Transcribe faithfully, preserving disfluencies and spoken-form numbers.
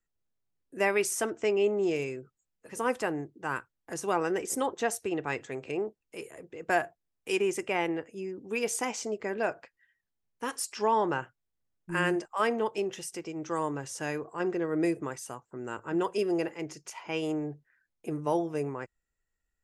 there is something in you, because I've done that as well. And it's not just been about drinking, it, but it is, again, you reassess and you go, look, that's drama. Mm. And I'm not interested in drama. So I'm going to remove myself from that. I'm not even going to entertain involving myself